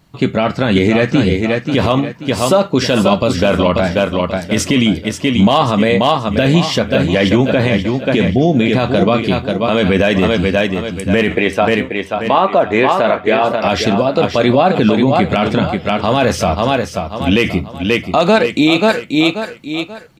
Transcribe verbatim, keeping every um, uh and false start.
की प्रार्थना यही रहती है यही रहती कि हम कि हम सकुशल वापस घर लौटाएं घर लौटाएं इसके लिए इसके लिए माँ हमें माँ हमें दही शक्कर या यूं कहें यूं कि मुंह मीठा करवा के हमें विदाई दे हमें विदाई दे मेरे प्रेसा मेरे प्रेसा माँ का ढेर सारा प्यार आशीर्वाद और परिवार के लोगों की प्रार्थना की प्रार्थना हमारे साथ हमारे साथ लेकिन लेकिन अगर एक एक एक